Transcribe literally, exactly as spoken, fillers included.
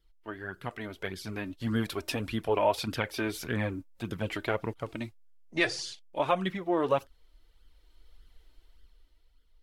where your company was based, and then you moved with ten people to Austin, Texas, and did the venture capital company? Yes. Well, how many people were left?